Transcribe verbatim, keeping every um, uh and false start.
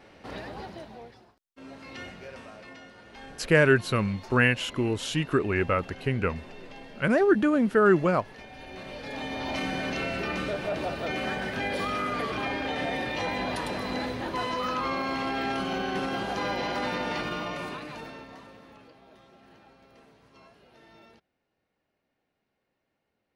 Scattered some branch schools secretly about the kingdom, and they were doing very well.